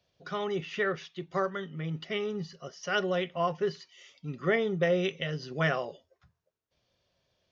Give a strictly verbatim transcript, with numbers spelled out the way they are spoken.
County Sheriff's Department maintains a satellite office in Green Bay as well.